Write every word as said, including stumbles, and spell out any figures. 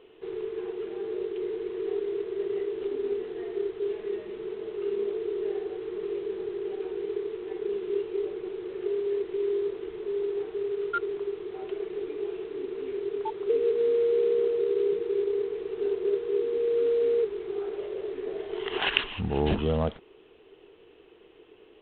Boże,